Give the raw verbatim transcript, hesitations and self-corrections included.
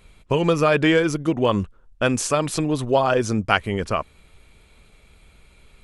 Homer's idea is a good one, and Samson was wise in backing it up.